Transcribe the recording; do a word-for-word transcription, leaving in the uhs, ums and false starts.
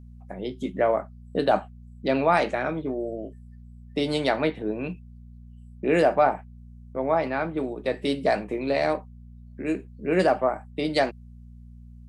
แต่ให้จิตเราอะระดับยังว่ายน้ำอยู่ตีนยังยังไม่ถึงหรือระดับว่ายังว่ายน้ำอยู่แต่ตีนยังถึงแล้วหรือหรือระดับว่าตีนยัง